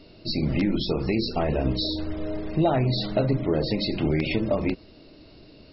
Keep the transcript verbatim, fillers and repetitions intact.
Amazing views of these islands lies a depressing situation of it.